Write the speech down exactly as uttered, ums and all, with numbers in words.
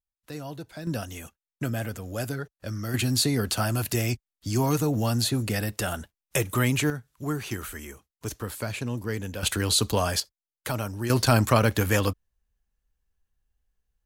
They all depend on you. No matter the weather, emergency, or time of day, you're the ones who get it done. At Grainger, we're here for you with professional-grade industrial supplies. Count on real-time product availability.